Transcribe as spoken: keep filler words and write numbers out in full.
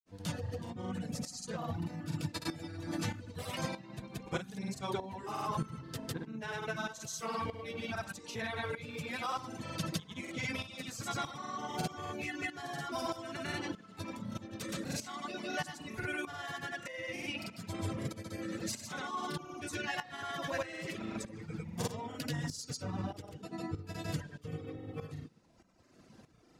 Morning star. When things go wrong, and I'm not so strong, and you have to carry it on. You give me a song in the morning, a song that lasts me through my day, a song to let my way to the morning star.